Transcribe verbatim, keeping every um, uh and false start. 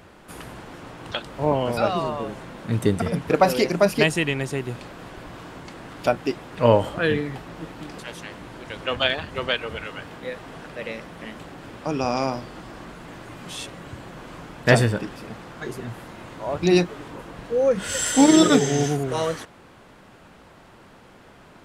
Oh. Nanti nanti. Ke depan sikit, ke depan sikit. Nice idea, nice idea. Cantik. Oh. Drop back ya, drop back, drop back, drop back. Ya, ada. Alah. Nice, nice. Oh, clear. Oi.